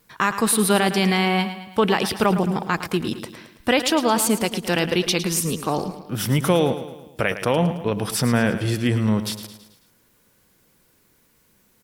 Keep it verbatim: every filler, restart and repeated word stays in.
ako sú zoradené podľa ich pro bono aktivít. Prečo vlastne takýto rebríček vznikol? Vznikol preto, lebo chceme vyzdvihnúť